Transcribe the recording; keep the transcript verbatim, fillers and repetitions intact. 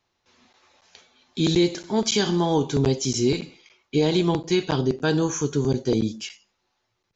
Il est entièrement automatisé et alimenté par des panneaux photovoltaïques.